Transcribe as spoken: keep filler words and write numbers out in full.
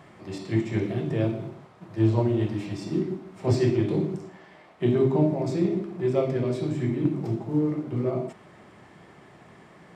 des structures internes, des hominiers difficiles, fossiles plutôt, et de compenser les altérations subies au cours de la